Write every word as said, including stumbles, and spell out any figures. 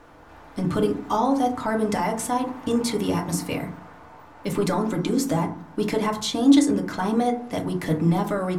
and putting all that carbon dioxide into the atmosphere. If we don't reduce that, we could have changes in the climate that we could never recover.